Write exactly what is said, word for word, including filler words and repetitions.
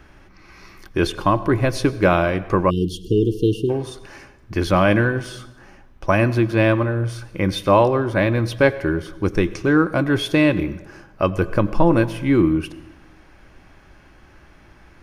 This comprehensive guide provides code officials, designers, plans examiners, installers, and inspectors with a clear understanding of the components used